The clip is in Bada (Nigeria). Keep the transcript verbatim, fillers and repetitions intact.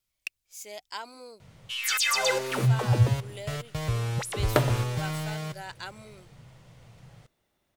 Se amu wafa uleri besu wafanga amu.